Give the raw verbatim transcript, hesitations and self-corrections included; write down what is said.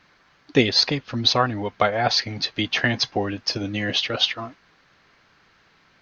They escape from Zarniwoop by asking to be transported to the nearest restaurant.